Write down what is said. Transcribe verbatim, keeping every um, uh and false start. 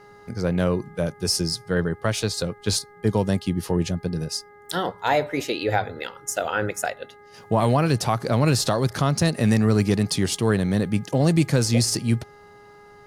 because I know that this is very, very precious. So just big old thank you before we jump into this. Oh, I appreciate you having me on. So I'm excited. Well, I wanted to talk, I wanted to start with content and then really get into your story in a minute, be, only because you you